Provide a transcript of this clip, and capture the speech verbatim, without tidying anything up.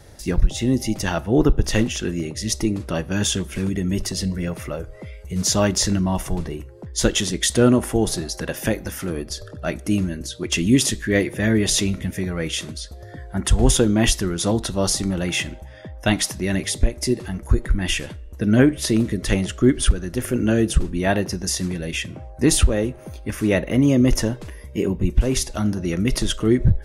the opportunity to have all the potential of the existing Diverso fluid emitters in RealFlow inside Cinema four D, such as external forces that affect the fluids, like daemons, which are used to create various scene configurations, and to also mesh the result of our simulation, thanks to the unexpected and quick mesher. The node scene contains groups where the different nodes will be added to the simulation. This way, if we add any emitter, it will be placed under the emitters group